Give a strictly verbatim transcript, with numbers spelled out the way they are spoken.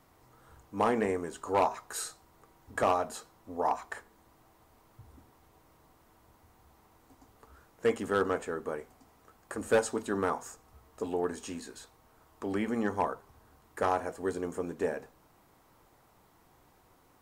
My name is Grox, God's Rock. Thank you very much, everybody. Confess with your mouth, the Lord is Jesus. Believe in your heart, God hath risen him from the dead.